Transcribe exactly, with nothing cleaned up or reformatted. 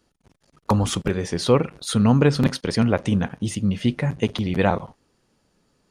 Como su predecesor, su nombre es una expresión latina y significa "equilibrado".